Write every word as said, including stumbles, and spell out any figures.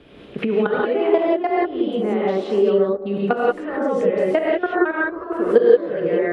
If you want to get a shield, you fuck the scepter arm a little earlier.